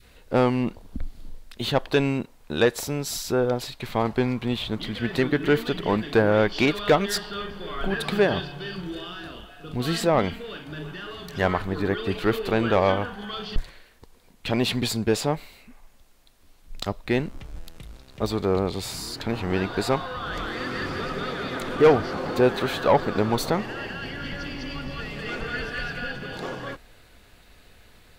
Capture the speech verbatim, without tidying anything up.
Ähm, ich habe den letztens, äh, als ich gefahren bin, bin ich natürlich mit dem gedriftet und der geht ganz gut quer, muss ich sagen. Ja, machen wir direkt die Driftrennen, da kann ich ein bisschen besser abgehen. Also da, das kann ich ein wenig besser. Jo, der driftet auch mit einem Mustang.